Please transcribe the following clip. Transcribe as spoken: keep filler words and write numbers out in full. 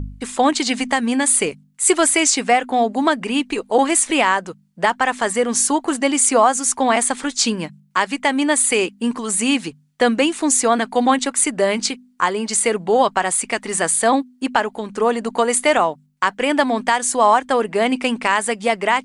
Fonte de vitamina C. Se você estiver com alguma gripe ou resfriado, dá para fazer uns sucos deliciosos com essa frutinha. A vitamina C, inclusive, também funciona como antioxidante, além de ser boa para a cicatrização e para o controle do colesterol. Aprenda a montar sua horta orgânica em casa, guia grátis.